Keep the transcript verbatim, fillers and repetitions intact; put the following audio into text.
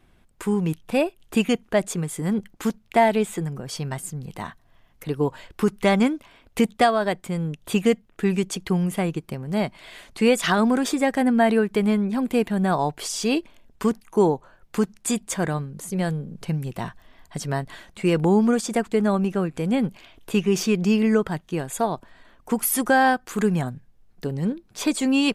부 밑에 디귿 받침을 쓰는 붓다를 쓰는 것이 맞습니다. 그리고 붓다는 듣다와 같은 디귿 불규칙 동사이기 때문에 뒤에 자음으로 시작하는 말이 올 때는 형태의 변화 없이 붓고 붓지처럼 쓰면 됩니다. 하지만 뒤에 모음으로 시작되는 어미가 올 때는 디귿이 리을로 바뀌어서 국수가 부르면 또는 체중이